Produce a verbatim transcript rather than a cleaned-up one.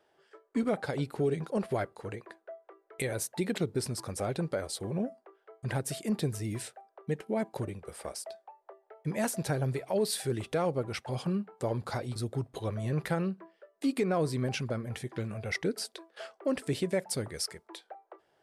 über K I-Coding und Vibe-Coding. Er ist Digital Business Consultant bei Asono und hat sich intensiv mit Vibe-Coding befasst. Im ersten Teil haben wir ausführlich darüber gesprochen, warum K I so gut programmieren kann, wie genau sie Menschen beim Entwickeln unterstützt und welche Werkzeuge es gibt.